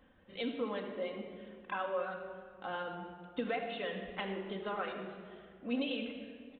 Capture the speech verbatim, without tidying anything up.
influencing our um, direction and designs. We need